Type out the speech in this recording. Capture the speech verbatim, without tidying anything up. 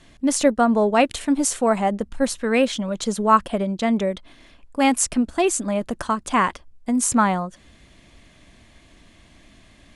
Mister Bumble wiped from his forehead the perspiration which his walk had engendered, glanced complacently at the cocked hat, and smiled.